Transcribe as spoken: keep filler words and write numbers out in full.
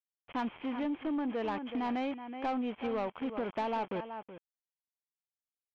सानस्रिजों सोमोन्दो लाखिनानै गावनि जिउआव खैफोद दालाबो।